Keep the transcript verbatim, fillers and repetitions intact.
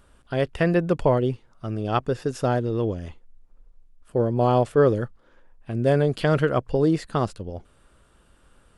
I attended the party on the opposite side of the way, for a mile further, and then encountered a police constable.